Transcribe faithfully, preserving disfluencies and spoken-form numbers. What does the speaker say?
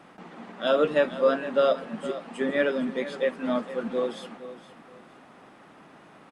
I would have won the Junior Olympics if not for those